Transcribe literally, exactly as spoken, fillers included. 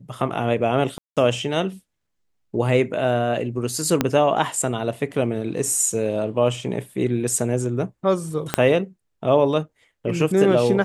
بخم... هيبقى عامل خمسة وعشرين ألف. وهيبقى البروسيسور بتاعه احسن على فكرة من الاس اربعة وعشرين اف اي اللي لسه نازل ده. هزر. تخيل. اه والله. لو ال شفت اتنين وعشرين لو